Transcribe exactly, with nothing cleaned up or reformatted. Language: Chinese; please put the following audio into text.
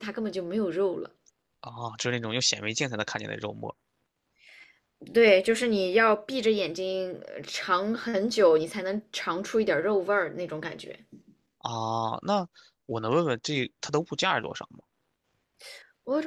它根本就没有肉了。哦，就是那种用显微镜才能看见的肉末。对，就是你要闭着眼睛呃尝很久，你才能尝出一点肉味儿那种感觉。啊，那我能问问这它的物价是多少吗？我